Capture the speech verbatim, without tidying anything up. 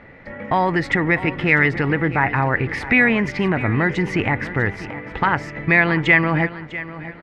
All this terrific care is delivered by our experienced team of emergency experts. Plus, Maryland General has